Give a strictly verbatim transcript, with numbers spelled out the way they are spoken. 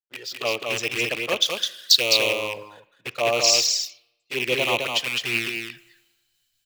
Cloud is a great approach. So because you'll get an opportunity